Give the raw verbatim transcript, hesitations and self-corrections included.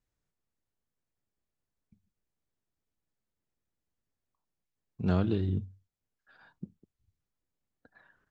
Olha aí.